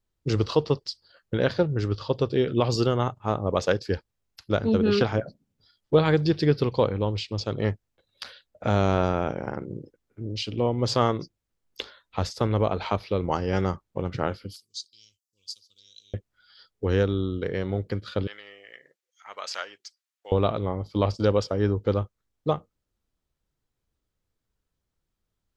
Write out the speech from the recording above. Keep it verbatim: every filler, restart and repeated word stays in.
مش بتخطط من الاخر، مش بتخطط ايه اللحظه اللي انا ه- هبقى سعيد فيها. لا، انت بتعيش مهم. الحياه، والحاجات دي بتيجي تلقائي، اللي هو مش مثلا ايه، آه يعني مش اللي هو مثلا هستنى بقى الحفله المعينه، ولا مش عارف الفلوس ايه، ولا سفريه ايه، وهي اللي إيه ممكن تخليني هبقى سعيد، ولا لا انا في اللحظه دي هبقى سعيد وكده. لا.